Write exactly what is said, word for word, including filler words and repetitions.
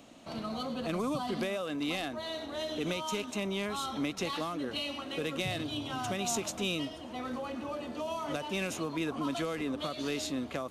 And we will prevail in the end. It may take ten years, it may take longer, but again, in twenty sixteen, Latinos will be the majority in the population in California.